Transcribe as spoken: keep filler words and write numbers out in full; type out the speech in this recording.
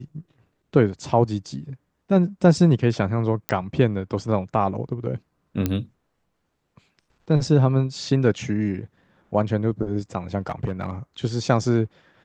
对，超级挤的。但但是你可以想象说，港片的都是那种大楼，对不对？嗯哼。但是他们新的区域完全就不是长得像港片那样，就是像是